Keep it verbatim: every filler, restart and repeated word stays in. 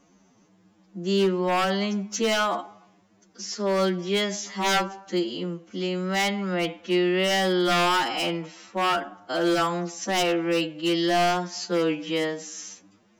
The volunteer soldiers have to implement martial law and fought alongside regular soldiers.